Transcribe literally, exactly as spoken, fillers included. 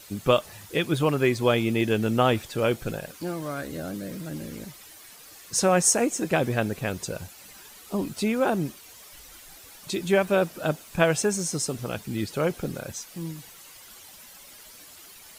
but it was one of these where you needed a knife to open it. Oh, right, yeah, I know, I know, yeah. So I say to the guy behind the counter, oh, do you um, do, do you have a, a pair of scissors or something I can use to open this? Mm.